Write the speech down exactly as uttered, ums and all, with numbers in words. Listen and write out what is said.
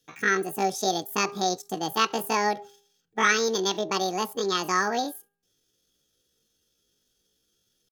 com's associated subpage to this episode. Brian and everybody listening, as always,